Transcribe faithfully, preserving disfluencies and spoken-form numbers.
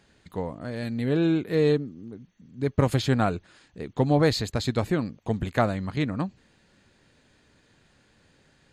A nivel eh, de profesional, ¿cómo ves esta situación? Complicada, imagino, ¿no?